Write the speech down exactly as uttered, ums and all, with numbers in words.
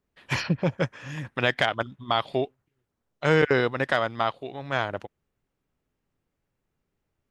บรรยากาศมันมาคุเออบรรยากาศมันมาคุมากๆแต่ผม